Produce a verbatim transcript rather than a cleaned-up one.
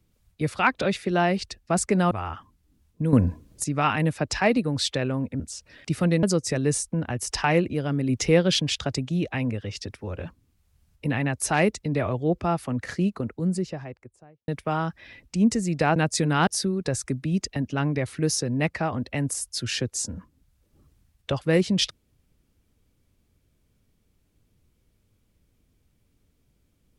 Ihr fragt euch vielleicht, was genau war. Nun, sie war eine Verteidigungsstellung, die von den Sozialisten als Teil ihrer militärischen Strategie eingerichtet wurde. In einer Zeit, in der Europa von Krieg und Unsicherheit gezeichnet war, diente sie da national zu, das Gebiet entlang der Flüsse Neckar und Enz zu schützen. Doch welchen St-